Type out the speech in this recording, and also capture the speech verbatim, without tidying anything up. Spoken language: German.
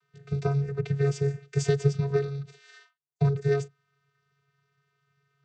und dann über diverse Gesetzesnovellen. Und erst